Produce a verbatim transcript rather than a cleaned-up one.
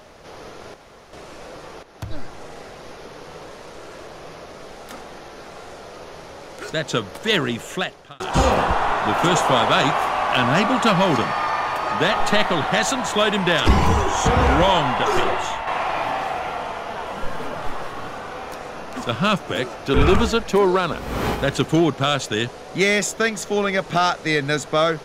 That's a very flat pass. The first five eighth, unable to hold him. That tackle hasn't slowed him down. Strong defence. The halfback delivers it to a runner. That's a forward pass there. Yes, things falling apart there, Nisbo.